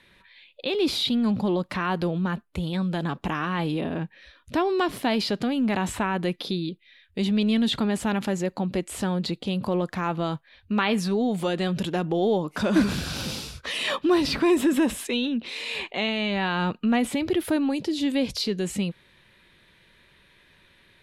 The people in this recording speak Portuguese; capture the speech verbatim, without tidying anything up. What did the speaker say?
Eles tinham colocado uma tenda na praia. Tava uma festa tão engraçada que os meninos começaram a fazer competição de quem colocava mais uva dentro da boca. Umas coisas assim. É, mas sempre foi muito divertido, assim.